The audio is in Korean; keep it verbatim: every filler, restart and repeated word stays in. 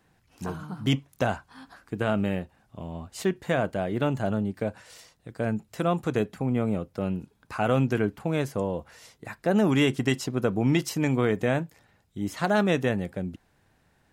뭐 아. 밉다, 그 다음에 어, 실패하다 이런 단어니까 약간 트럼프 대통령의 어떤 발언들을 통해서 약간은 우리의 기대치보다 못 미치는 거에 대한 이 사람에 대한 약간